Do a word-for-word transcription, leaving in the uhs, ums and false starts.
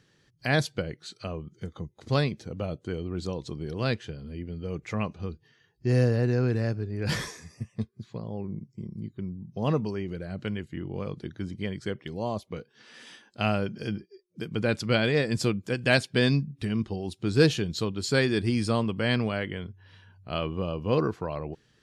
aspects of a complaint about the, the results of the election, even though Trump, yeah, I know it happened. You know? Well, you can want to believe it happened if you will, because you can't accept you lost, but uh, but that's about it. And so th- that's been Tim Pool's position. So to say that he's on the bandwagon of uh, voter fraud,